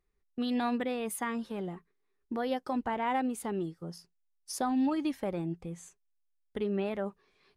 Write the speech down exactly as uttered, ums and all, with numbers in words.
Mi nombre es Ángela. Voy a comparar a mis amigos. Son muy diferentes. Primero,